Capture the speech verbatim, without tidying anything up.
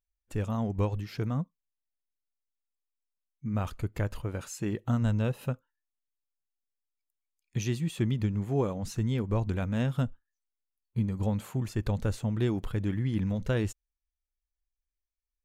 Terrain au bord du chemin. Marc quatre, versets un à neuf. Jésus se mit de nouveau à enseigner au bord de la mer. Une grande foule s'étant assemblée auprès de lui, il monta et